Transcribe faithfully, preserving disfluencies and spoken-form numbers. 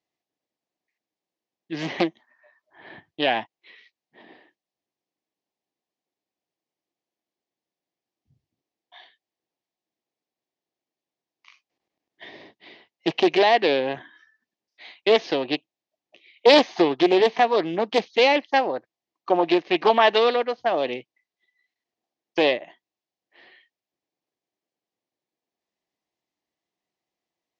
Yeah. Es que claro, eso, que eso, que le dé sabor, no que sea el sabor, como que se coma todos los otros sabores. Sí.